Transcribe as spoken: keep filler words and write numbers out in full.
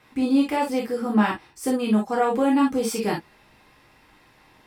बिनि गाज्रि गोहोमआ जोंनि नखरावबो नांफैसिगोन.